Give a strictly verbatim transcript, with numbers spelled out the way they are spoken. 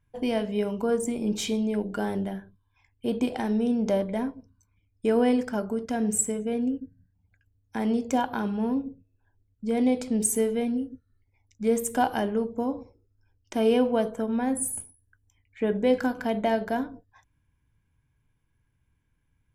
Baadhi ya viongozi nchini Uganda: Idi Amin Dada, Yoweri Kaguta Museveni, Anita Among, Janet Museveni, Jessica Alupo, Tayewa Thomas, Rebecca Kadaga